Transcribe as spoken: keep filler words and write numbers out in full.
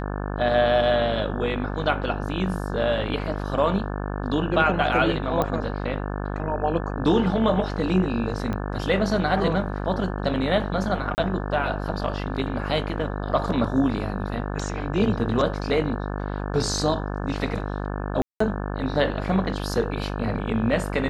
آه ومحمود عبد العزيز، آه يحيى الفخراني، دول بعد عادل امام واحمد زكي، فاهم؟ كانوا عمالقه، دول هم محتلين السينما. فتلاقي مثلا عادل امام في فتره الثمانينات مثلا عمل له بتاع خمسة وعشرين فيلم، حاجه كده رقم مهول يعني، فاهم؟ بس جامدين. انت دلوقتي تلاقي بالظبط دي الفكره. اولا انت الافلام ما كانتش بالسرقه يعني، الناس كانت